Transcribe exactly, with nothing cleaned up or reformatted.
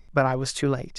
but I was too late.